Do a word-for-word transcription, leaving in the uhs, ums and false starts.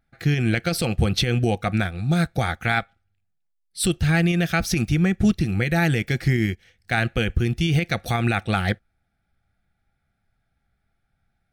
ขึ้นและก็ส่งผลเชิงบวกกับหนังมากกว่าครับสุดท้ายนี้นะครับสิ่งที่ไม่พูดถึงไม่ได้เลยก็คือการเปิดพื้นที่ให้กับความหลากหลาย